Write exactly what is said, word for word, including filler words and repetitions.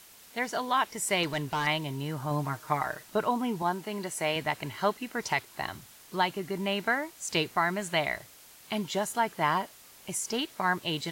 There's a lot to say when buying a new home or car, but only one thing to say that can help you protect them. Like a good neighbor, State Farm is there. And just like that, a State Farm agent